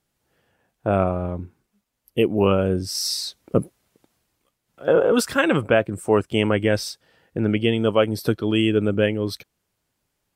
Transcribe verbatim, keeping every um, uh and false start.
Um, it was a, it was kind of a back and forth game, I guess. In the beginning, the Vikings took the lead, and the Bengals